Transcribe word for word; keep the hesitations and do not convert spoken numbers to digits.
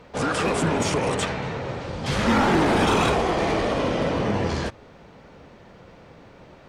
This has no start.